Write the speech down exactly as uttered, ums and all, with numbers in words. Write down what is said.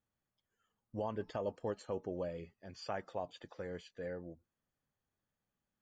Wanda teleports Hope away, and Cyclops declares there will